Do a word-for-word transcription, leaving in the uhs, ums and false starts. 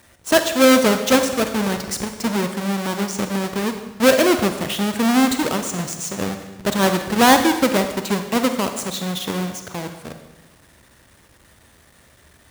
Such words are just what we might expect to hear from you, mother, said Mowbray. Were any profession from you to us necessary, but I would gladly forget that you have ever thought such an assurance called for.